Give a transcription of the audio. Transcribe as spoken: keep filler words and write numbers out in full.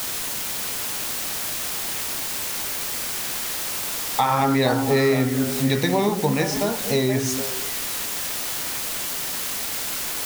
Ah, mira, eh, yo tengo algo con esta. Es